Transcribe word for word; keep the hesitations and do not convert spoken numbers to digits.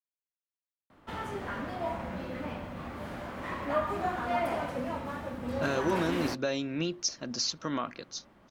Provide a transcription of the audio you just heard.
A woman is buying meat at the supermarket.